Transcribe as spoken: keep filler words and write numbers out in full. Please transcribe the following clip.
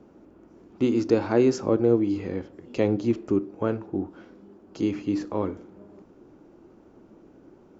This is the highest honour we have can give to one who gave his all.